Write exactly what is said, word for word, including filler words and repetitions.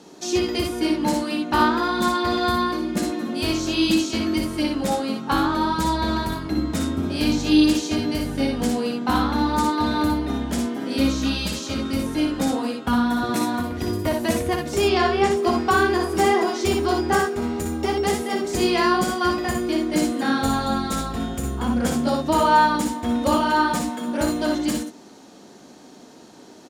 Že ty jsi můj Pán, Ježíši, ty jsi můj Pán, Ježíši, ty jsi můj Pán, Ježíši, ty jsi můj Pán. Tebe jsem přijal jako Pána svého života, tebe jsem přijal a tak tě teď znám. A proto volám, volám, proto vždycky